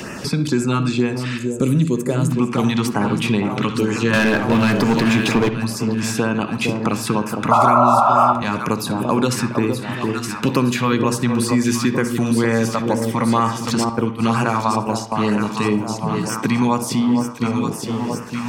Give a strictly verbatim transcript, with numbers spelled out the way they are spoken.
Musím přiznat, že první podcast byl pro mě dost náročný, protože ono je to o tom, že člověk musí se naučit pracovat v programu, já pracuji v Audacity, potom člověk vlastně musí zjistit, jak funguje ta platforma, přes kterou to nahrává vlastně na ty streamovací, streamovací